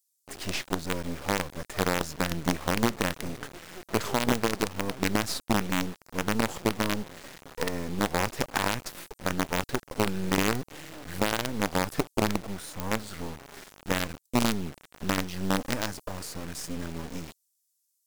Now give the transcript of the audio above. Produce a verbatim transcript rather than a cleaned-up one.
کشگذاری ها و ترازبندی های دقیق به خانواده ها، به مسئولین و به نخبگان نقاط عطف و نقاط قله و نقاط الگوساز رو در این مجموعه از آثار سینمایی